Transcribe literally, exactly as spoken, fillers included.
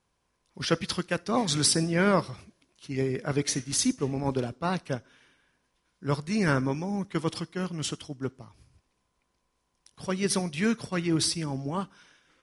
Au chapitre quatorze, le Seigneur, qui est avec ses disciples au moment de la Pâque, leur dit à un moment que votre cœur ne se trouble pas. Croyez en Dieu, croyez aussi en moi.